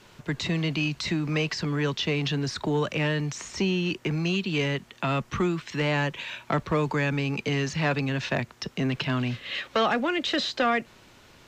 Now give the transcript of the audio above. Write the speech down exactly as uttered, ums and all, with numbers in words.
Opportunity to make some real change in the school and see immediate uh, proof that our programming is having an effect in the county. Well, I want to just start